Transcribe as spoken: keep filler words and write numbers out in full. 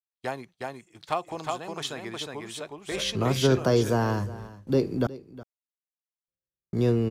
Yani yani ta konumuzun en başına gelecek olursak beş yıl. Nó giơ tay ra định đập nhưng